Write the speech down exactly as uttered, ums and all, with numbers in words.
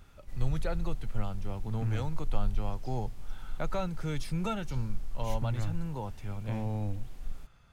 너무 짠 것도 별로 안 좋아하고 너무 음. 매운 것도 안 좋아하고 약간 그 중간을 좀 어, 중간. 많이 찾는 것 같아요. 네. 어.